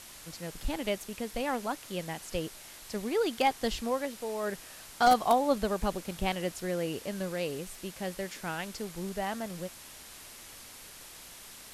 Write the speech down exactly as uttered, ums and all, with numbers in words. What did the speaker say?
to know the candidates, because they are lucky in that state to really get the smorgasbord of all of the Republican candidates really in the race, because they're trying to woo them and win